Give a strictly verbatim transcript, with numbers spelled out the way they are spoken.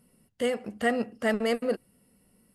تم تم تمام